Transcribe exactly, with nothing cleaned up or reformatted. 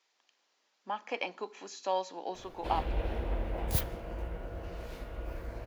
market and cooked food stalls will also go up